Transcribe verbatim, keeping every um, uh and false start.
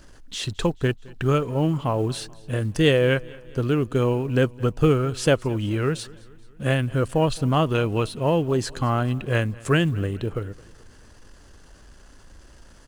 She took it to her own house, and there the little girl lived with her several years, and her foster mother was always kind and friendly to her.